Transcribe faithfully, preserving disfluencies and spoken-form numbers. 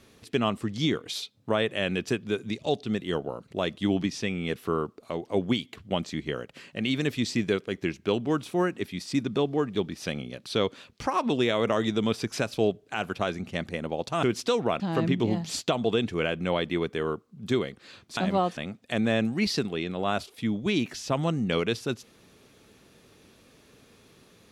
It's been on for years, right? And it's the, the ultimate earworm. Like, you will be singing it for a, a week once you hear it. And even if you see the, like, there's billboards for it, if you see the billboard, you'll be singing it. So probably, I would argue, the most successful advertising campaign of all time. So it's still run time, from people yeah. who stumbled into it, had no idea what they were doing. Well, and then recently, in the last few weeks, someone noticed that